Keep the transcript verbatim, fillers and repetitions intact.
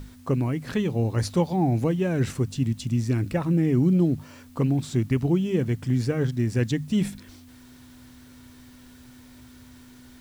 Comment écrire au restaurant, en voyage? Faut-il utiliser un carnet ou non? Comment se débrouiller avec l'usage des adjectifs?